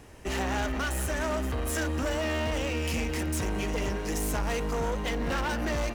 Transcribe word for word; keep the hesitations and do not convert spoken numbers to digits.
Have myself to blame. Can't continue in this cycle and not make